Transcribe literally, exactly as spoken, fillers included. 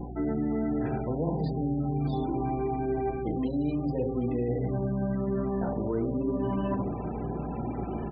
And what this means, it means every day that we